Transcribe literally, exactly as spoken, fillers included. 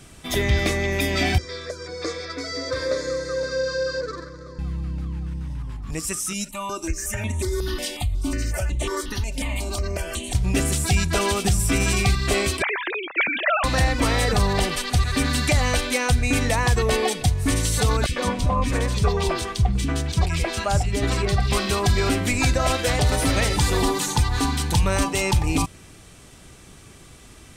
Necesito decirte cuánto te quiero. Necesito decirte que no me muero. Quédate a mi lado, solo un momento. Que pase el tiempo, no me olvido de tus besos. Toma de mi